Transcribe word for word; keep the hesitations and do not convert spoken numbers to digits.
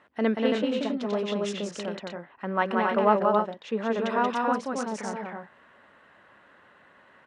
An impatient ejaculation escaped her, and like an echo of it, she heard a child's voice beside her.